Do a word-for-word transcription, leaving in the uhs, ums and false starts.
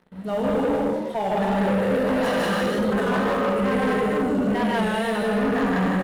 แล้วพอมันเกิดขึ้นนะคะ